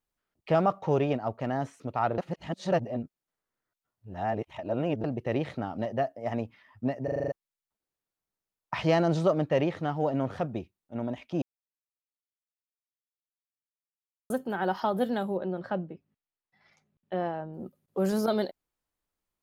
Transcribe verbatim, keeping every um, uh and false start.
كمقهورين أو كناس متعرضة حنشرد إن لا لأنه يدل بتاريخنا بنقدر يعني بنقدر أحياناً جزء من تاريخنا هو إنه نخبي إنه ما نحكيه. حافظتنا على حاضرنا هو إنه نخبي وجزء من